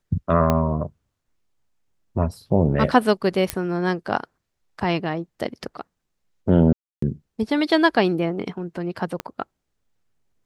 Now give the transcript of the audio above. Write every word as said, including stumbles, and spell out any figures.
ああ、まあそうまあ、ね。家族でそのなんか、海外行ったりとか。うん。めちゃめちゃ仲いいんだよね、本当に家族が。